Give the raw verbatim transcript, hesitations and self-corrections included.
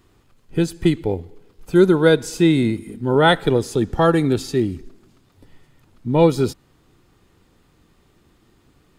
his people through the Red Sea, miraculously parting the sea. Moses